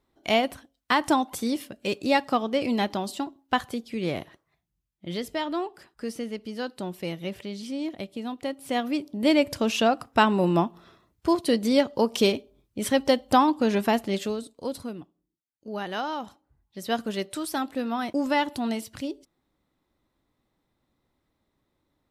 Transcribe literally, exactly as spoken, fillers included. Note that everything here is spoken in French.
être attentif et y accorder une attention particulière. J'espère donc que ces épisodes t'ont fait réfléchir et qu'ils ont peut-être servi d'électrochoc par moment pour te dire « Ok, il serait peut-être temps que je fasse les choses autrement. » Ou alors, j'espère que j'ai tout simplement ouvert ton esprit